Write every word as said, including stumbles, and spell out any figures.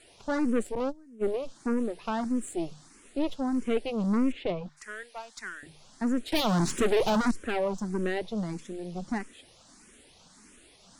Played this new and unique form of hide-and-seek, each one taking a new shape, turn by turn, as a challenge to the other's powers of imagination and detection.